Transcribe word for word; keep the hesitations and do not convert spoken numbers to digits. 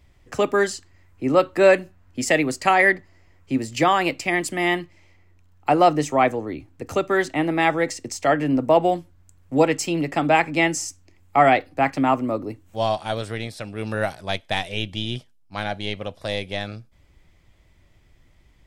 Clippers, he looked good. He said he was tired. He was jawing at Terrence Mann. I love this rivalry. The Clippers and the Mavericks, it started in the bubble. What a team to come back against. All right, back to Malvin Mowgli. Well, I was reading some rumor like that A D might not be able to play again.